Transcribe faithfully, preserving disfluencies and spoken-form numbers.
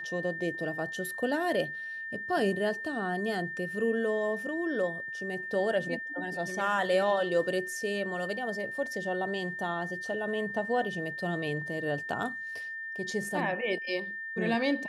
T'ho detto, la faccio scolare e poi in realtà niente, frullo, frullo, ci metto ora, ci Che metto, che ne so, ci sale, metti? olio, prezzemolo, vediamo se forse c'ho la menta, se c'è la menta fuori ci metto la menta in realtà, che ci sta Eh, bene. vedi, pure Mm. la menta